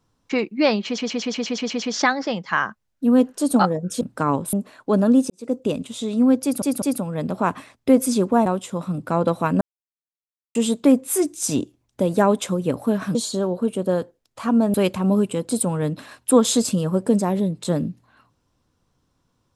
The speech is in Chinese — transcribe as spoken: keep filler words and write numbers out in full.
去愿意去去去去去去去去去相信他。因为这种人气高，嗯我能理解这个点，就是因为这种这种这种人的话，对自己外要求很高的话，那就是对自己的要求也会很。其实我会觉得他们，所以他们会觉得这种人做事情也会更加认真。